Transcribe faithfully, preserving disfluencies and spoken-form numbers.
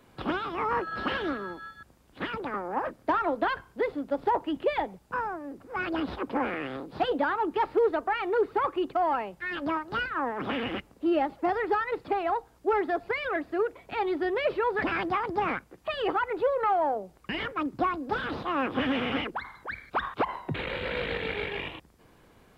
Donald Duck, this is the Sulky Kid. Oh, what a surprise. Hey, Donald, guess who's a brand new Sulky toy? I don't know. He has feathers on his tail, wears a sailor suit, and his initials are... Donald Duck. Hey, how did you know? I'm a good guesser.